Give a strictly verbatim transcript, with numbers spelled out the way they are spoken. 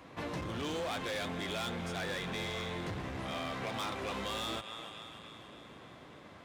Dulu ada yang bilang saya ini uh, kelemah-kelemah,